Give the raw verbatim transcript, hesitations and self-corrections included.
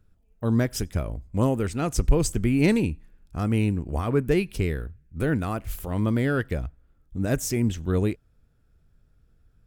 or Mexico? Well, there's not supposed to be any. I mean, why would they care? They're not from America. And that seems really